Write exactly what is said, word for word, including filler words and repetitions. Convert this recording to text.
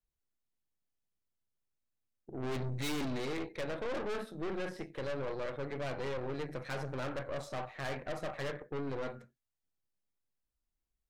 والدي ان ايه كان اخويا بس بيقول نفس الكلام والله. فاجي بعديها بيقول لي انت اتحاسب من عندك اصعب حاجه، اصعب حاجات في كل ماده.